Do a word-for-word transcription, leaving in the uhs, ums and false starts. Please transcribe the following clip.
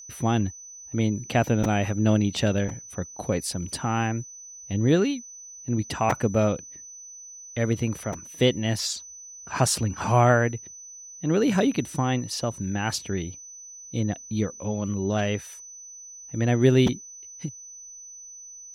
fun. I mean, Catherine and I have known each other for quite some time, and really, and we talk about everything from fitness, hustling hard, and really how you could find self-mastery in your own life. I mean, I really,